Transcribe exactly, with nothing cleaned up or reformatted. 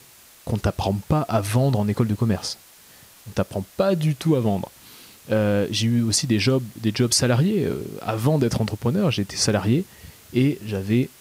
qu'on t'apprend pas à vendre en école de commerce. On t'apprend pas du tout à vendre. Euh, j'ai eu aussi des jobs, des jobs salariés. Euh, avant d'être entrepreneur, j'ai été salarié et j'avais